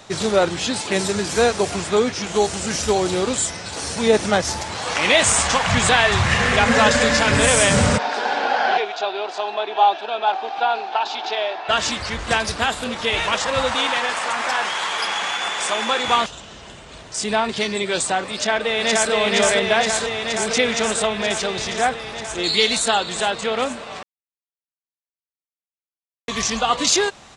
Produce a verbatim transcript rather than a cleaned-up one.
İzin vermişiz. Kendimiz de dokuzda üç, yüzde otuz üç ile oynuyoruz. Bu yetmez. Enes çok güzel yaklaştı çembere ve çalıyor. Savunma reboundunu Ömer Kurt'tan Daşic'e. Daşic yüklendi. Ters dönüke. Başarılı değil Enes Santer. Savunma rebound. Sinan kendini gösterdi. İçeride Enes'le oynuyor Ender. Vučević onu savunmaya çalışacak. Bielisa düzeltiyorum. Düşündü atışı.